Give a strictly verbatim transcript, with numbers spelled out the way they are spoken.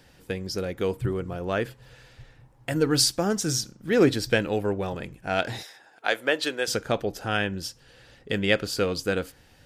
things that I go through in my life. And the response has really just been overwhelming. Uh, I've mentioned this a couple times in the episodes that if